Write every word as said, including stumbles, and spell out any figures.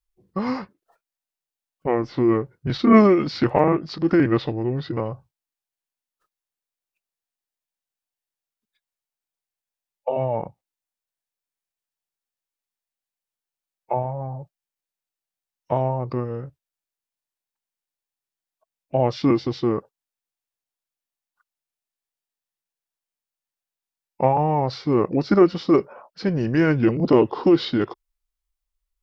好吃。你是喜欢这个电影的什么东西呢？哦哦哦，对，哦，是是是，哦，是，我记得就是，而且里面人物的刻写